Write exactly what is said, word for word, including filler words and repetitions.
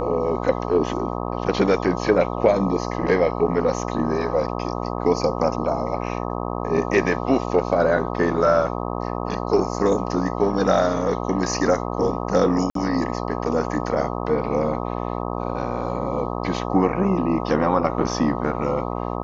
uh, cap- facendo attenzione a quando scriveva, come la scriveva e che, di cosa parlava. E, ed è buffo fare anche il, il confronto di come, la, come si racconta lui rispetto ad altri trapper uh, più scurrili, chiamiamola così, per